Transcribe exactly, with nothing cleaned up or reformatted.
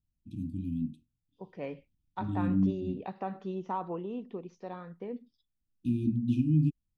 tranquillamente. Ok. Ha tanti, Ehm, ha tanti tavoli il tuo ristorante? E diciamo che